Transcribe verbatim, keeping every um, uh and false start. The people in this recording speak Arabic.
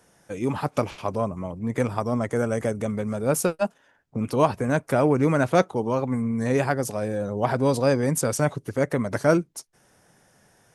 يوم حتى الحضانه، ما ودني كده الحضانه كده اللي هي كانت جنب المدرسه. كنت رحت هناك اول يوم، انا فاكره برغم ان هي حاجه صغيره، واحد وهو صغير بينسى، بس انا كنت فاكر ما دخلت